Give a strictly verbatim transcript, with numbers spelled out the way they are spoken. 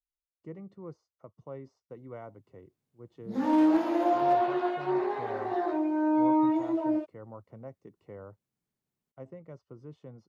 getting to a, a place that you advocate, which is care, more compassionate care, more connected care, I think as physicians,